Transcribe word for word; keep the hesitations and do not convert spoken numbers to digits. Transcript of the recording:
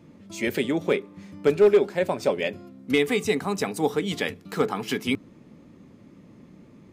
学费优惠，本周六开放校园，免费健康讲座和义诊，课堂试听。